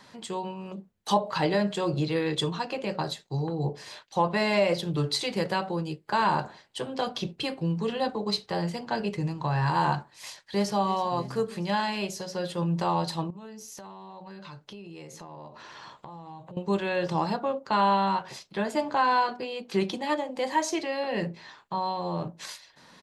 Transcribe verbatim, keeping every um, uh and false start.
좀 법 관련 쪽 일을 좀 하게 돼가지고 법에 좀 노출이 되다 보니까 좀 더 깊이 공부를 해보고 싶다는 생각이 드는 거야. 그래서 그 네네. 분야에 있어서 좀 더 전문성을 갖기 위해서 어, 공부를 더 해볼까 이런 생각이 들긴 하는데 사실은 어,